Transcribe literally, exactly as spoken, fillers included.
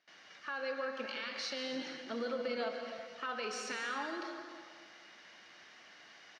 how they work in action, a little bit of how they sound.